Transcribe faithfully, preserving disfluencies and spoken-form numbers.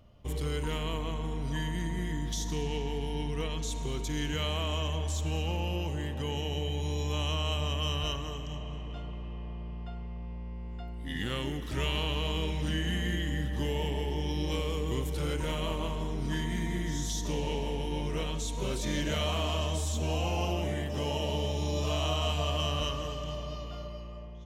Повторял их сто раз, потерял свой голос. Я украл их голос, повторял их сто раз, потерял свой голос.